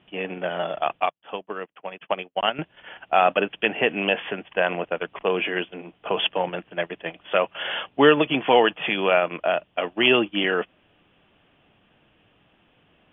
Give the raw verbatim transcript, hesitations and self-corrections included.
in uh, October of twenty twenty-one, uh, but it's been hit and miss since then with other closures and postponements and everything. So we're looking forward to um, a, a real year